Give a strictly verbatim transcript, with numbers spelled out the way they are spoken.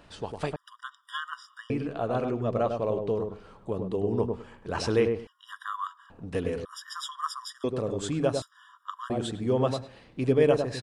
su afecto, ir a darle un abrazo al autor cuando uno las lee y acaba de leerlas. Esas obras han sido traducidas a varios idiomas y de veras es